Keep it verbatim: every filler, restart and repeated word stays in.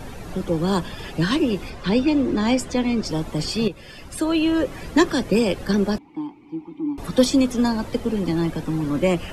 ことはやはり大変ナイスチャレンジだったし、そういう中で頑張ったということが今年につながってくるんじゃないかと思うので、